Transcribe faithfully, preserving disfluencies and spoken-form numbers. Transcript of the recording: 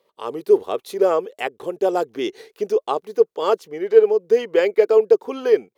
আমি তো ভাবছিলাম এক ঘন্টা লাগবে, কিন্তু আপনি তো পাঁচ মিনিটের মধ্যেই ব্যাঙ্ক অ্যাকাউন্টটা খুললেন।